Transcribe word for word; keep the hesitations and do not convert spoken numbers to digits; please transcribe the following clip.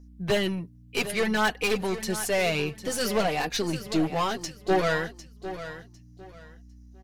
then if you're not able to say, this is what I actually do want, or